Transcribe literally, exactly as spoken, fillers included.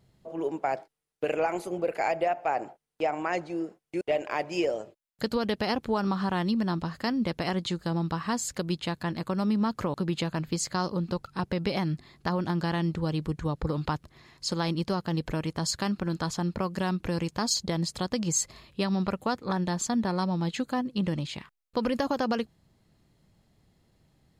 puluh empat berlangsung berkeadapan, yang maju dan adil. Ketua D P R Puan Maharani menambahkan D P R juga membahas kebijakan ekonomi makro, kebijakan fiskal untuk A P B N tahun anggaran dua ribu dua puluh empat. Selain itu akan diprioritaskan penuntasan program prioritas dan strategis yang memperkuat landasan dalam memajukan Indonesia. Pemerintah Kota Balikpapan